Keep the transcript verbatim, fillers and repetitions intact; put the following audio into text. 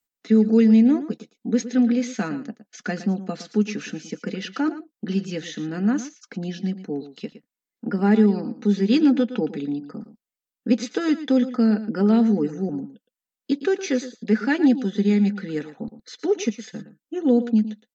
Треугольный ноготь быстрым глиссандо скользнул по вспучившимся корешкам, глядевшим на нас с книжной полки. Говорю, пузыри над утопленником. Ведь стоит только головой в омут. И тотчас дыхание пузырями кверху, спучится и лопнет.